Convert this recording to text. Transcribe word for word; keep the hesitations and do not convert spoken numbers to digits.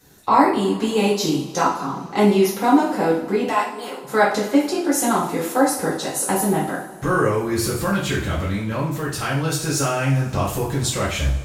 rebag dot com and use promo code REBAGNEW for up to fifty percent off your first purchase as a member. Burrow is a furniture company known for timeless design and thoughtful construction.